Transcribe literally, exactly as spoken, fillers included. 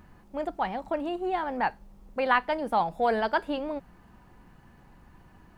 มึงจะปล่อยให้คนเหี้ยๆมันแบบไปรักกันอยู่สองคนแล้วก็ทิ้งมึง